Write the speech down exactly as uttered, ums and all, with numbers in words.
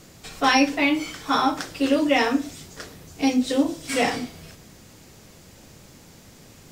five and half kilogram into gram.